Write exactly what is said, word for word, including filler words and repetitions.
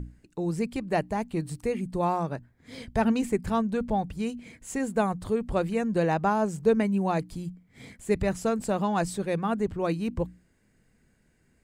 aux équipes d'attaque du territoire. Parmi ces trente-deux pompiers, six d'entre eux proviennent de la base de Maniwaki. Ces personnes seront assurément déployées pour